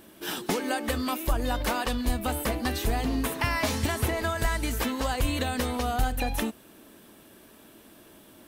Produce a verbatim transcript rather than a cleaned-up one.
All of them a follow, cause them never set no trends. Hey, not say no land is too wide or no water too